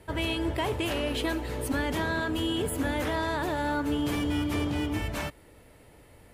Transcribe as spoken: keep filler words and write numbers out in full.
वेंकटेशं स्मरामि स्मरामि।